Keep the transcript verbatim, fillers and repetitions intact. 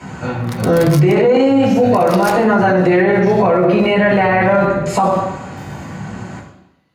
धेरै बुकहरु मात्रै नजाने धेरै बुकहरु किनेर ल्याएर सब